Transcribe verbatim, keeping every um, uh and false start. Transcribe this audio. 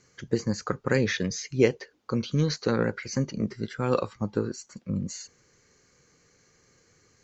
to business corporations, yet continues to represent individuals of modest means.